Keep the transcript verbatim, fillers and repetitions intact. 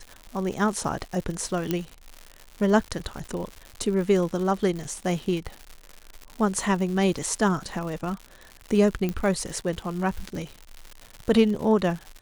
on the outside opened slowly, reluctant, I thought, to reveal the loveliness they hid. Once having made a start, however, the opening process went on rapidly, but in order